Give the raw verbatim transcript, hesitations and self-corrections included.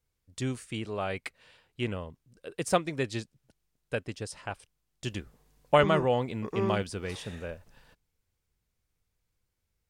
do feel like, you know, it's something that just that they just have to do. Or am mm. I wrong in, in mm. my observation there?